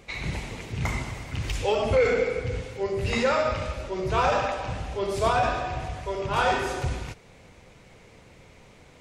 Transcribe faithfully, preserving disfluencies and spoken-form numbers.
Und fünf. Und vier. Und drei. Und zwei. Und eins.